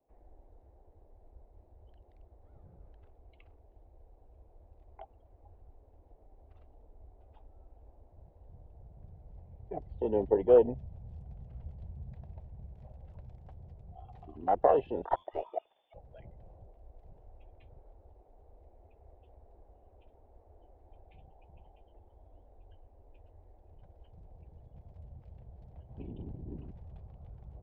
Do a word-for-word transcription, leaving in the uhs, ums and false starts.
Still doing pretty good. I probably shouldn't.